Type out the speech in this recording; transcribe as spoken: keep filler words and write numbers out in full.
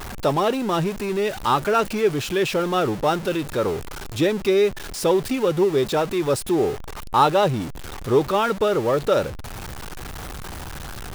તમારી માહિતીને આંકડાકીય વિશ્લેષણમાં રૂપાંતરિત કરો, જેમ કે સૌથી વધુ વેચાતી વસ્તુઓ, આગાહી, રોકાણ પર વળતર.